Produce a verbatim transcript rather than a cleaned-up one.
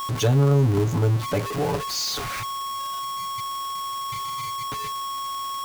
General movement backwards.